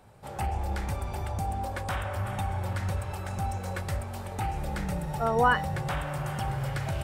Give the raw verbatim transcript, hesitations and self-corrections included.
Uh, what?